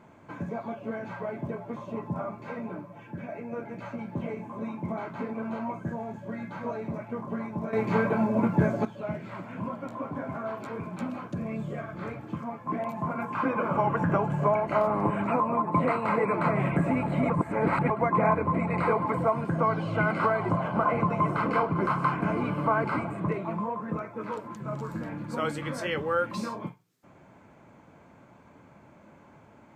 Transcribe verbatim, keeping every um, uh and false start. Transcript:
Got my dress right up with shit, I'm in them. Patting of the T K, sleep by denim. On my songs replay like a relay. With them who the best beside you. Motherfucker, I'm with you. Do my thing, yeah, big trunk bangs when I sit up. Forrest dope song, um, Hulu can't hit him. T keeps saying, I gotta be the dopest. I'm the star to shine brightest. My alias is opus. I eat five beats a day. I'm hungry like the locust. So as you can see, it works.